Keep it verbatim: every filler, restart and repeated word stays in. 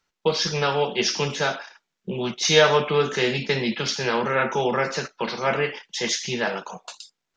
Pozik nago hizkuntza gutxiagotuek egiten dituzten aurrerako urratsak pozgarri zaizkidalako.